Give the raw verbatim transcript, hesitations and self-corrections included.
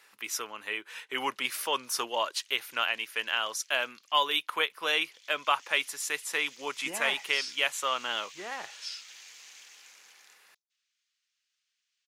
be someone who, who would be fun to watch, if not anything else. Um, Ollie, quickly, Mbappe to City, would you yes. take him? Yes or no? Yes.